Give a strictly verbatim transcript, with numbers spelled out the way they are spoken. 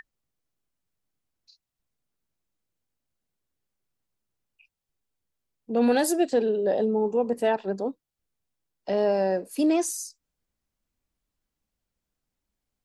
بمناسبة ال- الموضوع بتاع الرضا، آه في ناس